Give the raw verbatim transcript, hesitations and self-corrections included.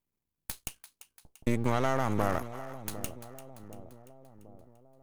Igun alárànbarà.